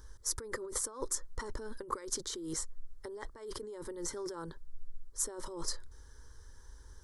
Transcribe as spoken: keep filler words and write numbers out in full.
Sprinkle with salt, pepper and grated cheese, and let bake in the oven until done. Serve hot.